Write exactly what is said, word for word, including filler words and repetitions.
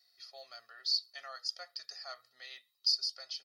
full members and are expected to have made suspension